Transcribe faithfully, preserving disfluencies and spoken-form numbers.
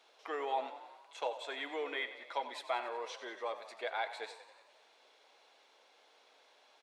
screw on top, so you will need a combi spanner or a screwdriver to get access.